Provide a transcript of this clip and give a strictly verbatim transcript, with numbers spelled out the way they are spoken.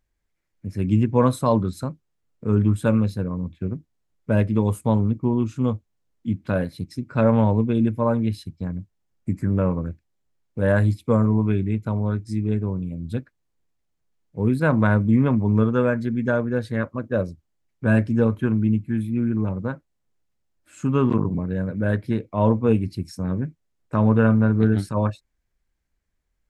Mesela gidip ona saldırsan, öldürsen mesela anlatıyorum. Belki de Osmanlı'nın kuruluşunu iptal edeceksin. Karamanlı Beyliği falan geçecek yani hükümdar olarak. Veya hiçbir Anadolu Beyliği tam olarak zirveye de oynayamayacak. O yüzden ben bilmiyorum, bunları da bence bir daha bir daha şey yapmak lazım. Belki de atıyorum bin iki yüzlü yıllarda şu da durum var yani, belki Avrupa'ya geçeceksin abi. Tam o dönemler Hı böyle hı. savaş